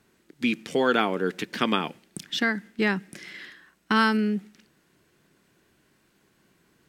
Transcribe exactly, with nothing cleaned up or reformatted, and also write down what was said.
be poured out or to come out? Sure, yeah. Um,